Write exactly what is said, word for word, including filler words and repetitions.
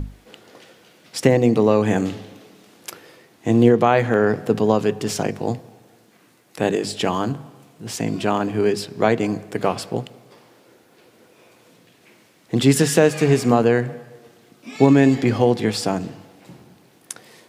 standing below him, and nearby her the beloved disciple, that is John, the same John who is writing the gospel. And Jesus says to his mother, "Woman, behold your son."